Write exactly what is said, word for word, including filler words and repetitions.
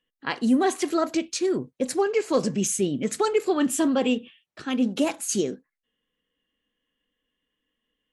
Uh, you must have loved it too. It's wonderful to be seen. It's wonderful when somebody kind of gets you.